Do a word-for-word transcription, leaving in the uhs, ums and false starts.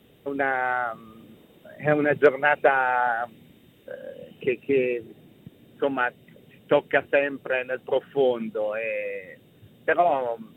una, è una giornata eh, che, che insomma tocca sempre nel profondo, e, però